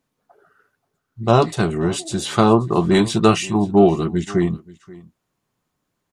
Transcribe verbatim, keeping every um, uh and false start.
Mount Everest is found on the international border between